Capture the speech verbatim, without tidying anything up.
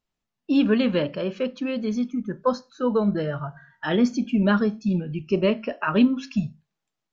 Yves Lévesque a effectué des études post-secondaires à l'Institut maritime du Québec à Rimouski.